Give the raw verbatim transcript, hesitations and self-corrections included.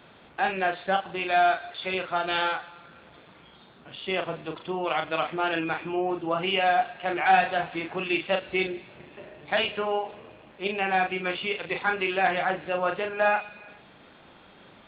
أن نستقبل شيخنا الشيخ الدكتور عبد الرحمن المحمود، وهي كالعادة في كل سبت، حيث إننا بمشيئة بحمد الله عز وجل